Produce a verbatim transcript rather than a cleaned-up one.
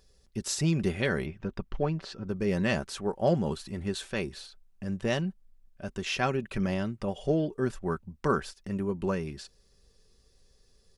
It seemed to Harry that the points of the bayonets were almost in his face, and then, at the shouted command, the whole earthwork burst into a blaze.